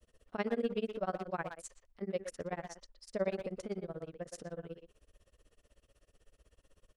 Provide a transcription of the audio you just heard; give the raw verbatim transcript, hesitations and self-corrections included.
Finally beat well the whites, and mix the rest, stirring continually but slowly.